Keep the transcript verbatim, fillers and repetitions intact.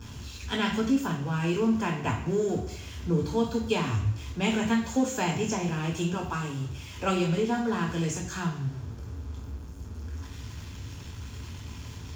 อนาคตที่ฝันไว้ร่วมกันดับวูบหนูโทษทุกอย่างแม้กระทั่งโทษแฟนที่ใจร้ายทิ้งเราไปเรายังไม่ได้ร่ำลากันเลยสักคำ